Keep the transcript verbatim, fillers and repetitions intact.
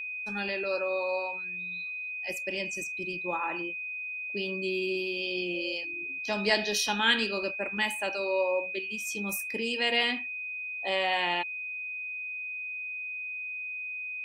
sono le loro mh, esperienze spirituali. Quindi c'è un viaggio sciamanico che per me è stato bellissimo scrivere. eh,